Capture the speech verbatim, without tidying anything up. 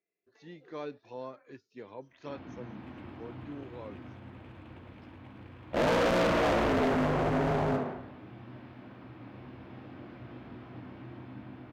Tegucigalpa ist die Hauptstadt von Honduras.